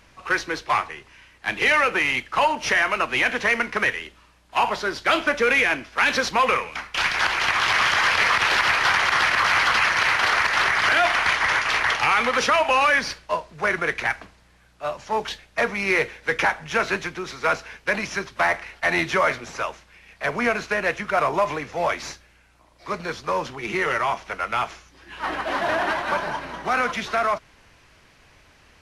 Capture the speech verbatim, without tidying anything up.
Christmas party. And here are the co-chairmen of the Entertainment Committee, Officers Gunther Tootie and Francis Muldoon. Well, on with the show, boys. Oh, wait a minute, Captain. Uh, folks, every year the captain just introduces us, then he sits back and he enjoys himself. And we understand that you got a lovely voice. Goodness knows we hear it often enough. But why don't you start off